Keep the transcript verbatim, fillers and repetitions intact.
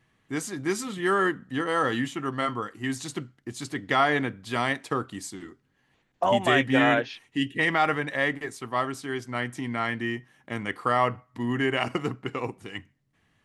This is this is your your era. You should remember it. He was just a it's just a guy in a giant turkey suit. Oh he my debuted, gosh. He came out of an egg at Survivor Series nineteen ninety and the crowd booed it out of the building.